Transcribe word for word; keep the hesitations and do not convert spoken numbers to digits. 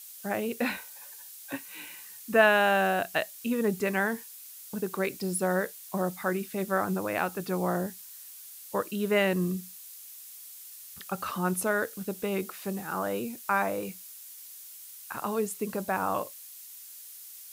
right? the uh, even a dinner with a great dessert or a party favor on the way out the door, or even a concert with a big finale. I, I always think about